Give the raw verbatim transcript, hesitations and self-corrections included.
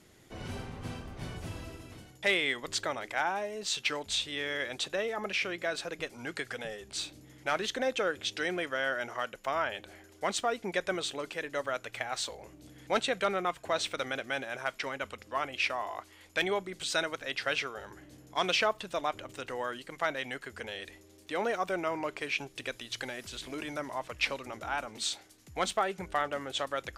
Hey, what's going on guys? Jolts here, and today I'm going to show you guys how to get Nuka grenades. Now these grenades are extremely rare and hard to find. One spot you can get them is located over at the castle. Once you have done enough quests for the Minutemen and have joined up with Ronnie Shaw, then you will be presented with a treasure room. On the shelf to the left of the door, you can find a Nuka grenade. The only other known location to get these grenades is looting them off of Children of Adams. One spot you can find them is over at the